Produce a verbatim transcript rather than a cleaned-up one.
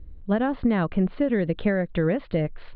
Let us now consider the characteristics